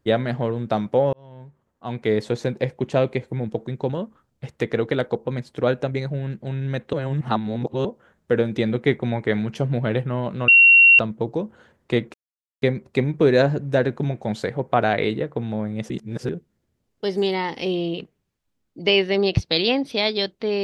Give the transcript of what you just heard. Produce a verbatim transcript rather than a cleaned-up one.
Ya mejor un tampón, aunque eso es- he escuchado que es como un poco incómodo. Este, creo que la copa menstrual también es un, un método, es un jamón, boludo, pero entiendo que como que muchas mujeres no, no tampoco. ¿Qué, qué, qué me podrías dar como consejo para ella, como en ese, en ese- Pues mira, eh, desde mi experiencia, yo te